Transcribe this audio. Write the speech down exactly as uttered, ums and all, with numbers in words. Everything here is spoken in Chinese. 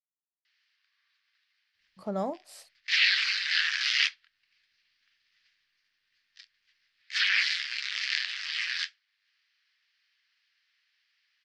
可能